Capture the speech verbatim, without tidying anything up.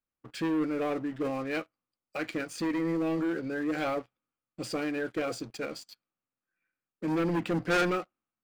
two, and it ought to be gone. Yep, I can't see it any longer, and there you have a cyanuric acid test. And then we compare not